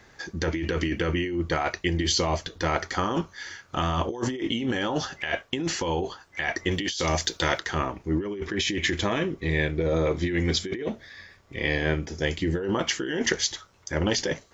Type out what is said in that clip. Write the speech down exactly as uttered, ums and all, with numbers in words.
w w w dot indusoft dot com uh, or via email at info at indusoft dot com. We really appreciate your time and uh, viewing this video, and thank you very much for your interest. Have a nice day.